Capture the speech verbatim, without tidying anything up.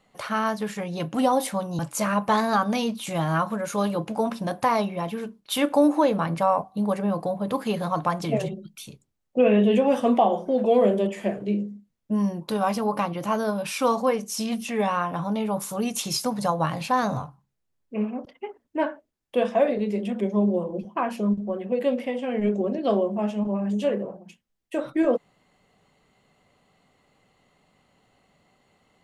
他就是也不要求你加班啊、内卷啊，或者说有不公平的待遇啊，就是其实工会嘛，你知道英国这边有工会，都可以很好的帮你解决这些问题。对对对，就会很保护工人的权利。嗯，对，而且我感觉他的社会机制啊，然后那种福利体系都比较完善了。嗯哼，哎，那对，还有一个点，就比如说文化生活，你会更偏向于国内的文化生活，还是这里的文化生活？就因为